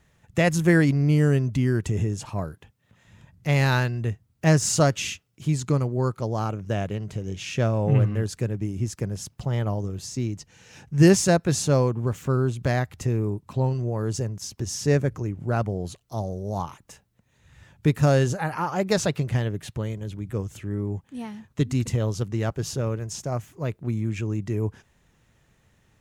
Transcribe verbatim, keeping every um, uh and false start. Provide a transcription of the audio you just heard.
That's very near and dear to his heart. And as such, he's going to work a lot of that into this show, mm-hmm. and there's going to be, he's going to plant all those seeds. This episode refers back to Clone Wars and specifically Rebels a lot, because I, I guess I can kind of explain as we go through yeah. the details of the episode and stuff like we usually do.